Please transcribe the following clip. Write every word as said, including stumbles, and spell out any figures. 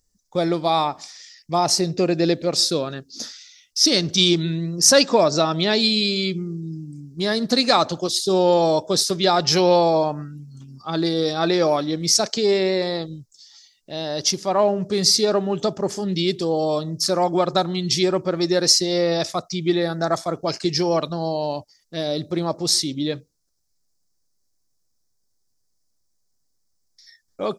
quello va, va a sentore delle persone. Senti, sai cosa? Mi hai, mi ha intrigato questo, questo viaggio alle, alle Eolie. Mi sa che eh, ci farò un pensiero molto approfondito, inizierò a guardarmi in giro per vedere se è fattibile andare a fare qualche giorno eh, il prima possibile. Ok.